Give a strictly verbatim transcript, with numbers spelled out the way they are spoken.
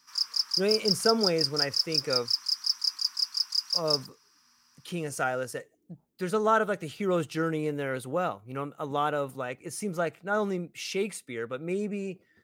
You know, in some ways, when I think of of King of Silas, eh, there's a lot of like the hero's journey in there as well. You know, a lot of like it seems like not only Shakespeare, but maybe